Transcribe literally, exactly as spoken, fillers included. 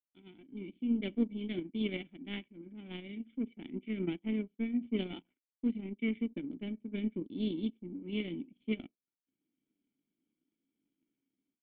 呃，女性的不平等地位很大程度上来源于父权制嘛，他就分析了父权制是怎么跟资本主义一起奴役的女性。